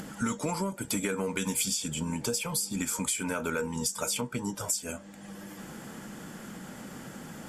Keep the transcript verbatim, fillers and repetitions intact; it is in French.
Le conjoint peut également bénéficier d'une mutation s'il est fonctionnaire de l'administration pénitentiaire.